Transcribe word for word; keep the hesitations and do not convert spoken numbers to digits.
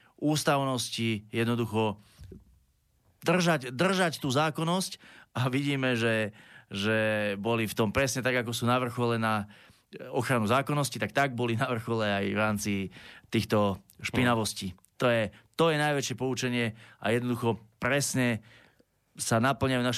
ústavnosti, jednoducho držať, držať tú zákonnosť a vidíme, že, že boli v tom presne tak, ako sú na vrchole na ochranu zákonnosti, tak tak boli na vrchole aj v rámci týchto špinavostí. To je, to je najväčšie poučenie a jednoducho presne sa naplňajú naše